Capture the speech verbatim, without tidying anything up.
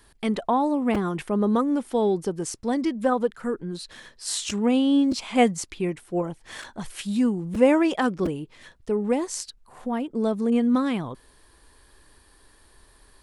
and all around, from among the folds of the splendid velvet curtains, strange heads peered forth, a few very ugly, the rest quite lovely and mild.